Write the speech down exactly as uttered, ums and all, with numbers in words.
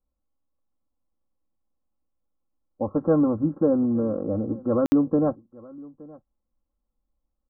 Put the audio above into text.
هو فكرة ان مفيش، لان يعني جابها لي يوم تاني.